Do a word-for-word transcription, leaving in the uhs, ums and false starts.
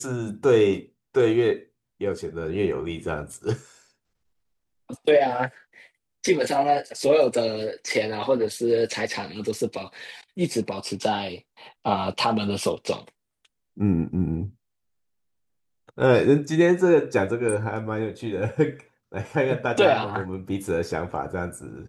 是对对越有钱的人越有利这样子。对啊，基本上呢，所有的钱啊，或者是财产啊，都是保一直保持在啊、呃他们的手中。嗯嗯，呃，今天这个讲这个还蛮有趣的，来看看大家我对啊，们彼此的想法这样子。